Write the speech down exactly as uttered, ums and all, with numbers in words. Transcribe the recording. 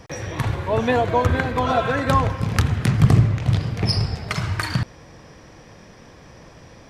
Go to the middle, go to the middle, go left. There you go.